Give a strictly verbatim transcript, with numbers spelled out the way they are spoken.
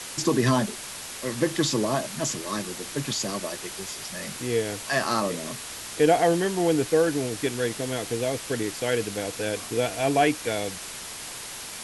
still behind it. Or Victor Saliva, not Saliva, but Victor Salva, I think was his name. Yeah. I, I don't know. And I remember when the third one was getting ready to come out because I was pretty excited about that. Because I, I like uh,